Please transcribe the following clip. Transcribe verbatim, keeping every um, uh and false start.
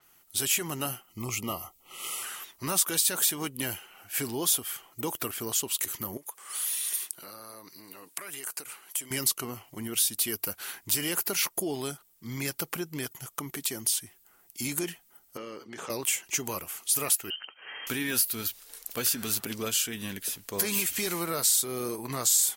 Зачем она нужна? У нас в гостях сегодня философ, доктор философских наук, проректор Тюменского университета, директор школы метапредметных компетенций Игорь Михайлович Чубаров. Здравствуй. Приветствую. Спасибо за приглашение, Алексей Павлович. Ты не в первый раз у нас